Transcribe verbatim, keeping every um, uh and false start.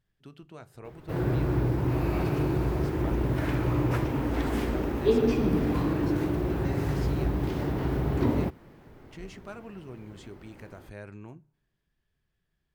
τούτου του ανθρώπου το οποίο και έχει πάρα πολλούς γονιούς οι οποίοι καταφέρνουν